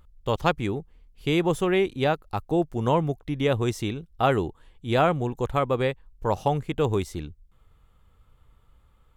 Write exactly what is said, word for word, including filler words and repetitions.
তথাপিও সেই বছৰেই ইয়াক আকৌ পুনৰ মুক্তি দিয়া হৈছিল আৰু ইয়াৰ মূলকথাৰ বাবে প্ৰশংসিত হৈছিল।